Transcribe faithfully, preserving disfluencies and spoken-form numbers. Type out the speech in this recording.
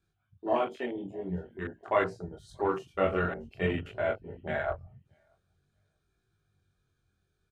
Lon Chaney Junior appeared twice in The Scorched Feather and Cage at McNab.